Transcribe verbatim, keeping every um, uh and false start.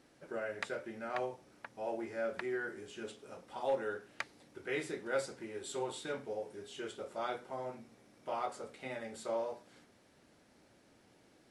Brian, excepting now all we have here is just a powder. The basic recipe is so simple. It's just a five pound box of canning salt,